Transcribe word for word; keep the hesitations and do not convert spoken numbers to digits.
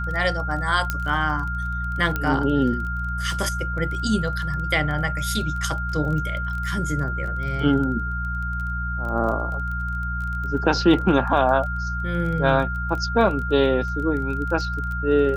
くなるのかなとか、なんか、うん、果たしてこれでいいのかなみたいな、なんか日々葛藤みたいな感じなんだよね。うん、ああ、難しいな。うん、いや価値観ってすごい難しくて、